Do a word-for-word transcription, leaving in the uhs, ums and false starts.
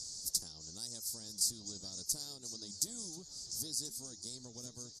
town. And I have friends who live out of town, and when they do visit for a game or whatever,